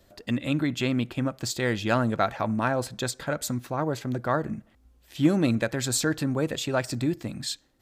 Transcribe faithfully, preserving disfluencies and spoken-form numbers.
and angry Jamie came up the stairs yelling about how Miles had just cut up some flowers from the garden, fuming that there's a certain way that she likes to do things.